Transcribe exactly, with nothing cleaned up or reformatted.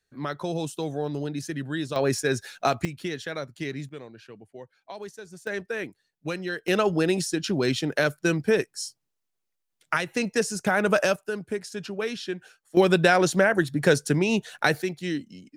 My co-host over on the Windy City Breeze always says, uh, Pete Kidd, shout out to Kid, he's been on the show before, always says the same thing. When you're in a winning situation, F them picks. I think this is kind of a F them pick situation for the Dallas Mavericks, because to me, I think you